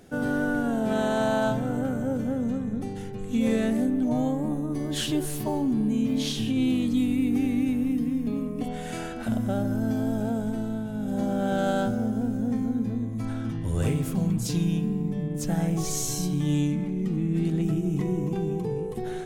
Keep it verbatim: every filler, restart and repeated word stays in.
愿我是风里细雨啊，微风尽在细雨里。